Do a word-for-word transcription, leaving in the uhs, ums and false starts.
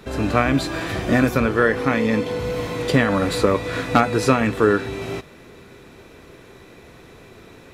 sometimes, and it's on a very high-end camera, so not designed for